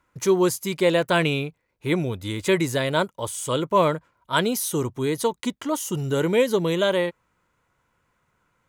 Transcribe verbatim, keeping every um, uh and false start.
ज्यो वस्ती केल्या तांणी हे मुदयेच्या डिझायनांत अस्सलपण आनी सरुपायेचो कितलो सुंदर मेळ जमयला रे!